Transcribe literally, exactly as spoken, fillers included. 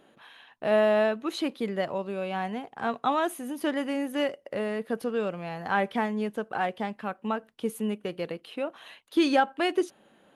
Eee, bu şekilde oluyor yani. Am- Ama sizin söylediğinize e, katılıyorum yani. Erken yatıp erken kalkmak kesinlikle gerekiyor. Ki yapmaya da